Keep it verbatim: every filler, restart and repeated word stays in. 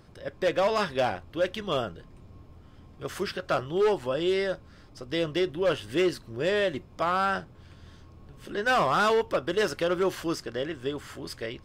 É pegar ou largar, tu é que manda. Meu Fusca tá novo aí, só dei, andei duas vezes com ele, pá. Eu falei, não, ah, opa, beleza, quero ver o Fusca. Daí ele veio o Fusca aí,